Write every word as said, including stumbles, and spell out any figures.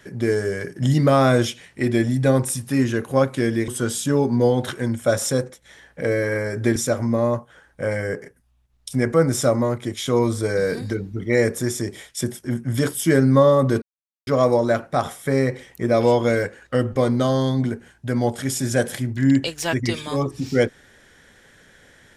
de l'image et de l'identité. Je crois que les réseaux sociaux montrent une facette euh, de nécessairement euh, qui n'est pas nécessairement quelque chose euh, Mhm. de vrai. Tu sais, c'est, c'est virtuellement de toujours avoir l'air parfait et d'avoir euh, un bon angle, de montrer ses attributs. C'est quelque Exactement. chose qui peut être